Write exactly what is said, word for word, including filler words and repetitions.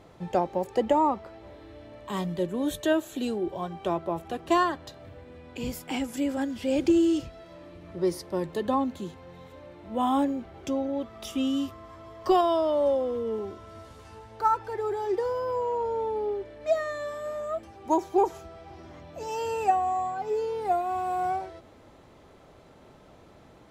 on top of the dog, and the rooster flew on top of the cat. "Is everyone ready?" whispered the donkey. "One, two, three, go!" Cock-a-doodle-doo! Meow! Woof woof!